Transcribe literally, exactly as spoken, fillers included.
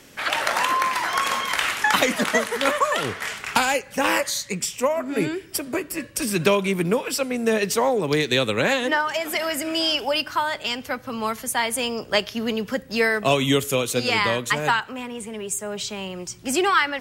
I don't know. I, that's extraordinary. Mm-hmm. So, but does the dog even notice? I mean, it's all the way at the other end. No, it's, it was me, what do you call it, anthropomorphizing? Like you, when you put your... Oh, your thoughts into yeah, the dog's head? Yeah, I thought, man, he's going to be so ashamed. Because, you know, I'm a